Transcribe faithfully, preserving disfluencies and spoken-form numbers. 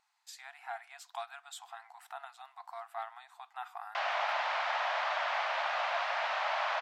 بسیاری هرگز قادر به سخن گفتن از آن با کارفرمای خود نخواهند.